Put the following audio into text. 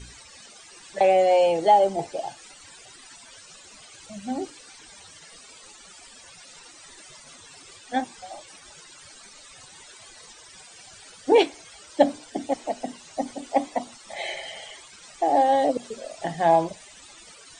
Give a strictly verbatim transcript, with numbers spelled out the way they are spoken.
La de, la de búsqueda. Uh-huh. Uh-huh. Ay, ajá.